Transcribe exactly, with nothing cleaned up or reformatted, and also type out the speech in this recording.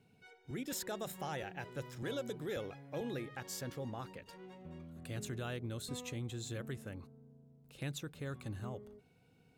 Rediscover fire at the Thrill of the Grill, only at Central Market. A cancer diagnosis changes everything. Cancer care can help.